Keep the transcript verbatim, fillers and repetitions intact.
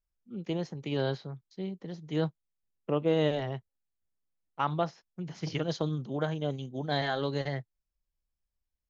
Mm, Tiene sentido eso, sí, tiene sentido. Creo que ambas decisiones son duras y no, ninguna es algo que,